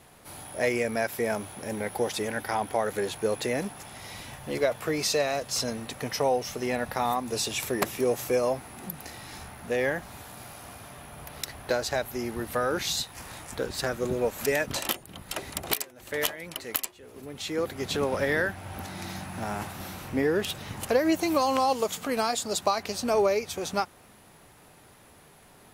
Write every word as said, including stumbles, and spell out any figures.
A M, F M, and of course the intercom part of it is built in. And you've got presets and controls for the intercom. This is for your fuel fill there. It does have the reverse. It does have the little vent here in the fairing to get you the windshield to get you a little air. Uh, mirrors. But everything all in all looks pretty nice on this bike. It's an oh eight, so it's not